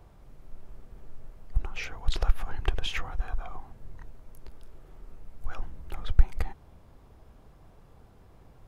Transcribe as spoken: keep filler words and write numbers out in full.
I'm not sure what's left for him to destroy there, though. Well, those paint cans.